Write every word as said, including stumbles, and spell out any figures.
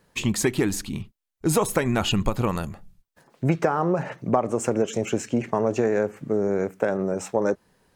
Sekielski. Zostań naszym patronem. Witam bardzo serdecznie wszystkich, mam nadzieję, w ten słoneczny